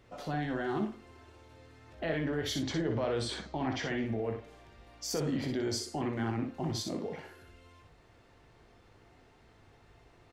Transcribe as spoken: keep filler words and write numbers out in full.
playing around, adding direction to your butters on a training board so that you can do this on a mountain on a snowboard.